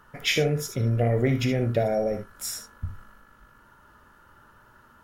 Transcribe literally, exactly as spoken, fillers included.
Actions in Norwegian dialects.